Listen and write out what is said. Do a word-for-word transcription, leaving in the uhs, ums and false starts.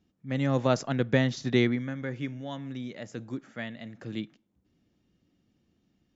Many of us on the bench today remember him warmly as a good friend and colleague.